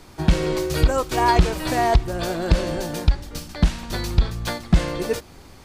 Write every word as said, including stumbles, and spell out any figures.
float like a feather.